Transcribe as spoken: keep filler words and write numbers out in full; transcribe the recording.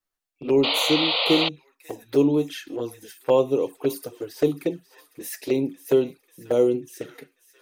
Lord Silken of Dulwich was the father of Christopher Silken, the acclaimed third Baron Silken.